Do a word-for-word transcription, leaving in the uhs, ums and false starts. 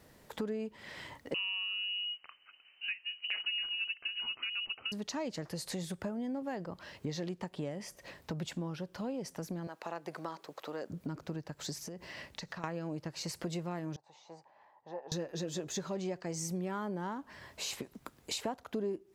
który zwyczaić, ale to jest coś zupełnie nowego. Jeżeli tak jest, to być może to jest ta zmiana paradygmatu, które, na który tak wszyscy czekają i tak się spodziewają, że, coś się, że, że, że, że przychodzi jakaś zmiana, świat, który